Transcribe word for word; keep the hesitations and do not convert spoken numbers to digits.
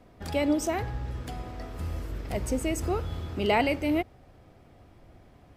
के अनुसार अच्छे से इसको मिला लेते हैं।